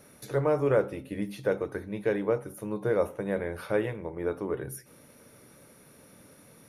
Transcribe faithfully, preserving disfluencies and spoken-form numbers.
Extremaduratik iritsitako teknikari bat entzun dute gaztainaren jaian gonbidatu berezi.